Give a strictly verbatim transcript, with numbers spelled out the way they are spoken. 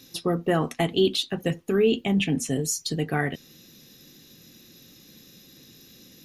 were built at each of the three entrances to the garden.